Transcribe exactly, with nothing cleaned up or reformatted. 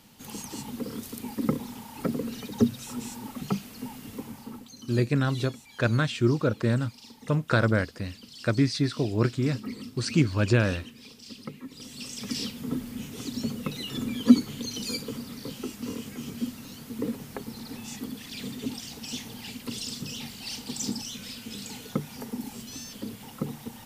لیکن آپ جب کرنا شروع کرتے ہیں نا تو ہم کر بیٹھتے ہیں. کبھی اس چیز کو غور کیا؟ اس کی وجہ ہے